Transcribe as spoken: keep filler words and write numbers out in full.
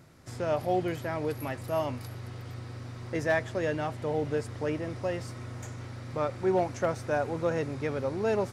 Uh, holders down with my thumb is actually enough to hold this plate in place, but we won't trust that. We'll go ahead and give it a little